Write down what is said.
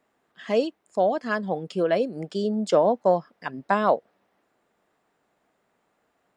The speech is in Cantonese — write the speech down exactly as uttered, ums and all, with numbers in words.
喺火炭虹橋里唔見左個銀包